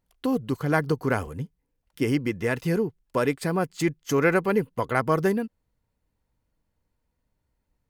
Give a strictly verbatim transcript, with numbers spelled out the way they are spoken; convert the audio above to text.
कस्तो दुःखलाग्दो कुरा हो नि केही विद्यार्थीहरू परीक्षामा चिट चोरेर पनि पकडा पर्दैनन्।